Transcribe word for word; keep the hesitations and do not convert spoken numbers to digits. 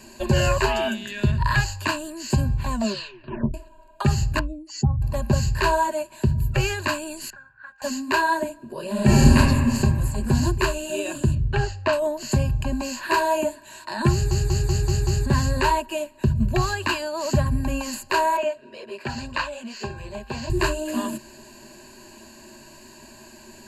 I came to have a open the Bacardi feelings tamale. Boy, I ain't so what's it gonna be? Bubble taking me higher. Mm, I like it. Boy, you got me inspired. Baby, come and get it if you really feeling me.